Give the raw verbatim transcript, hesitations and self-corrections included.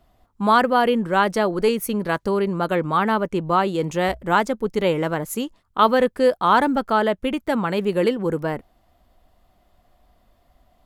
மார்வாரின் ராஜா உதய் சிங் ரத்தோரின் மகள் மானவதி பாய் என்ற ராஜபுத்திர இளவரசி அவருக்கு ஆரம்பகால பிடித்த மனைவிகளில் ஒருவர்.